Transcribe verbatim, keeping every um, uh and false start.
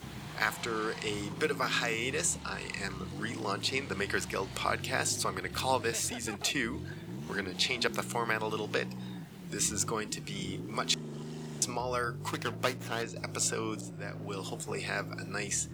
After a bit of a hiatus, I am relaunching the Makers Guild podcast, so I'm going to call this Season two. We're going to change up the format a little bit. This is going to be much smaller, quicker, bite-sized episodes that will hopefully have a nice